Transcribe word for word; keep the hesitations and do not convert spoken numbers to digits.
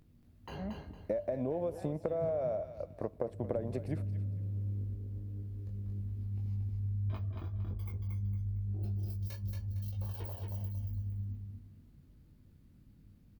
É, é novo assim pra, pra, pra, tipo, pra Índia que